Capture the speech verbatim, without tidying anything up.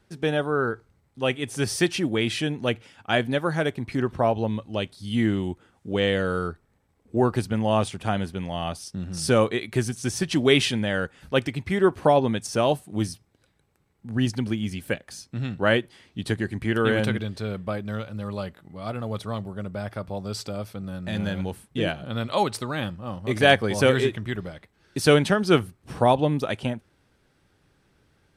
been ever like it's the situation like I've never had a computer problem like you where work has been lost or time has been lost. Mm-hmm. So because it, it's the situation there, like the computer problem itself was reasonably easy fix, mm-hmm. right? You took your computer yeah, in, we took it into Byte, and, and they were like, "Well, I don't know what's wrong. We're going to back up all this stuff, and then and uh, then we'll f- yeah, and then oh, it's the RAM. Oh, okay. Exactly. Well, so here's it, your computer back. So in terms of problems, I can't